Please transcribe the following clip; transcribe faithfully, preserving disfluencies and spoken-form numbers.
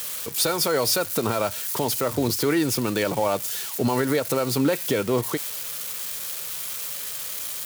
Sen så har jag sett den här konspirationsteorin som en del har, att om man vill veta vem som läcker, då skickar